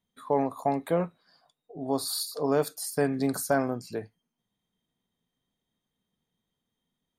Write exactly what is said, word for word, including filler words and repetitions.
Honker was left standing silently.